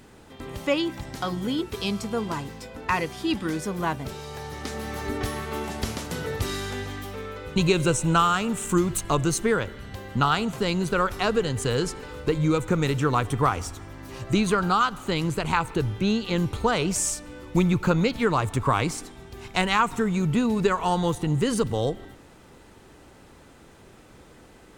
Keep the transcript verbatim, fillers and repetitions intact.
Faith, a leap into the light, out of Hebrews eleven. He gives us nine fruits of the Spirit, nine things that are evidences that you have committed your life to Christ. These are not things that have to be in place when you commit your life to Christ, and after you do, they're almost invisible.